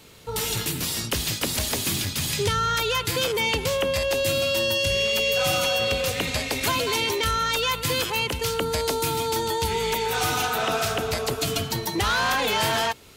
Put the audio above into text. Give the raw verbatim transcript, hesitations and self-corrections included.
नायक नहीं खलनायक है तू। नायक